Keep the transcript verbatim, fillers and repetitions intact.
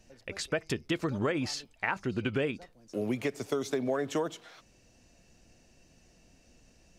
Expect a different race after the debate. When we get to Thursday morning, George,